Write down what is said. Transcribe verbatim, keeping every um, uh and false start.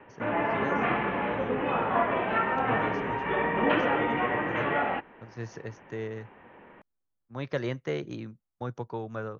esas energías, pero bueno, eso es porque es muy diferente, ¿no? Entonces, este, muy caliente y muy poco húmedo